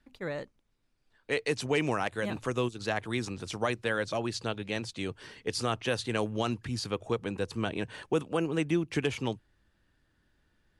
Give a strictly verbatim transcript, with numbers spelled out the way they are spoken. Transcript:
accurate. It's way more accurate, yeah. and for those exact reasons, it's right there. It's always snug against you. It's not just you know one piece of equipment that's you know with when when they do traditional